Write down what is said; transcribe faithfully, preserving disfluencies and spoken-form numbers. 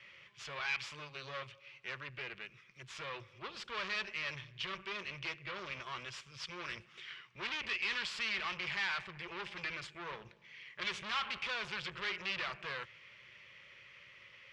So I absolutely love every bit of it. And so we'll just go ahead and jump in and get going on this this morning. We need to intercede on behalf of the orphaned in this world. And it's not because there's a great need out there.